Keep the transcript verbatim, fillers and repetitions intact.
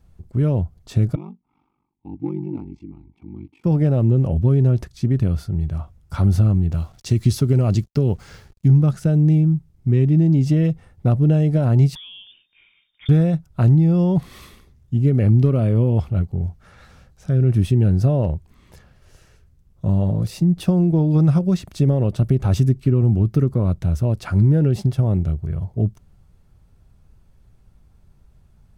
고요. 제가 어버이는 아니지만 정말 추억에 남는 어버이날 특집이 되었습니다. 감사합니다. 제 귓속에는 아직도 윤 박사님, 메리는 이제 나쁜 아이가 아니지. 그래, 안녕. 이게 맴돌아요. 라고 사연을 주시면서 어, 신청곡은 하고 싶지만 어차피 다시 듣기로는 못 들을 것 같아서 장면을 신청한다고요. 오...